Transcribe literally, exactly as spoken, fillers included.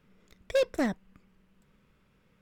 Pip-plop.